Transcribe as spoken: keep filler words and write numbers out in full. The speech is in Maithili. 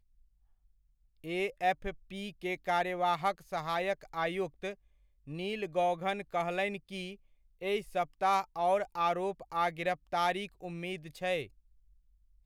एएफपी के कार्यवाहक सहायक आयुक्त नील गौघन कहलनि कि एहि सप्ताह आओर आरोप आ गिरफ्तारीक उम्मीद छै।